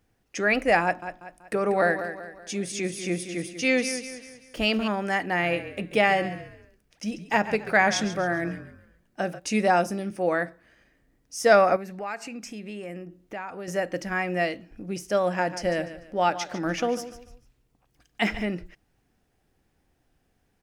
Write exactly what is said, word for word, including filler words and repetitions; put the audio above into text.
Drank that, go to work, juice, juice, juice, juice, juice. Came home that night. Again, the epic crash and burn of two thousand four. So I was watching T V, and that was at the time that we still had to watch commercials. And